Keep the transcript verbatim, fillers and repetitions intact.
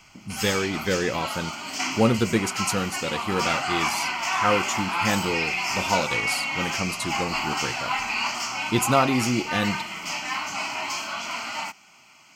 very, very often. One of the biggest concerns that I hear about is how to handle the holidays when it comes to going through a breakup. It's not easy, and